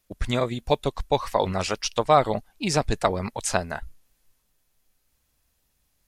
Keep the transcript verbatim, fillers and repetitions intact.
Kupniowi potok pochwał na rzecz towaru i zapytałem o cenę.